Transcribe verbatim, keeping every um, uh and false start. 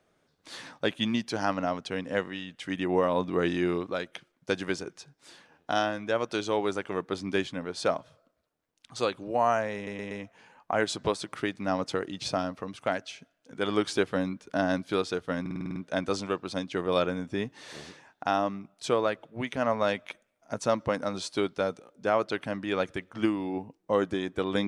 Like you need to have an avatar in every three D world where you like that you visit, and the avatar is always like a representation of yourself. So like, why are you supposed to create an avatar each time from scratch that it looks different and feels different and doesn't represent your real identity? Mm-hmm. um, so like we kind of like at some point understood that the avatar can be like the glue or the the link